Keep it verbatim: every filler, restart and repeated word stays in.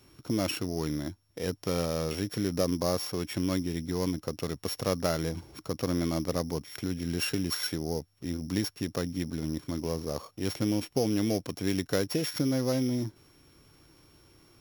наши войны. Это жители Донбасса, очень многие регионы, которые пострадали, с которыми надо работать. Люди лишились всего, их близкие погибли у них на глазах. Если мы вспомним опыт Великой Отечественной войны,